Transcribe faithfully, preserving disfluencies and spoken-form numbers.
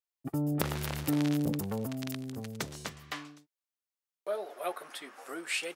Well, welcome to Brew Shed